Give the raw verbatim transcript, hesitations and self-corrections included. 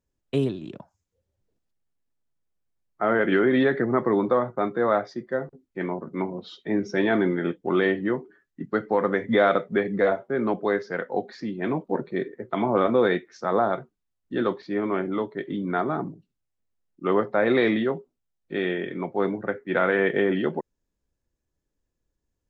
helio? A ver, yo diría que es una pregunta bastante básica que nos, nos enseñan en el colegio y pues por desgar- desgaste no puede ser oxígeno porque estamos hablando de exhalar y el oxígeno es lo que inhalamos. Luego está el helio, eh, no podemos respirar eh, helio